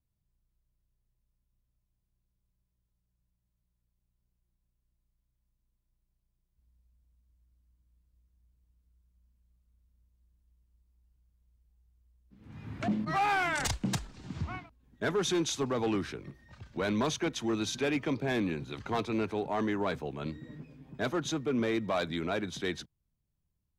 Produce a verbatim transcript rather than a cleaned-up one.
Ever since the Revolution, when muskets were the steady companions of Continental Army riflemen, efforts have been made by the United States